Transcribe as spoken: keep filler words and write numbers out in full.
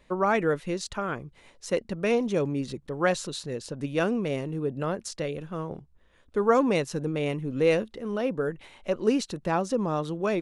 A writer of his time set to banjo music the restlessness of the young man who would not stay at home, the romance of the man who lived and labored at least a thousand miles away